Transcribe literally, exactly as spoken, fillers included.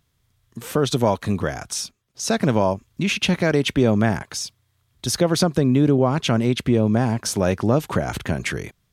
First of all, congrats. Second of all, you should check out H B O Max. Discover something new to watch on H B O Max like Lovecraft Country.